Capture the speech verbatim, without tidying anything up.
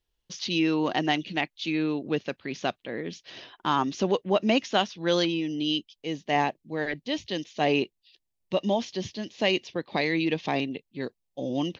to you and then connect you with the preceptors. Um, so what, what makes us really unique is that we're a distance site, but most distance sites require you to find your own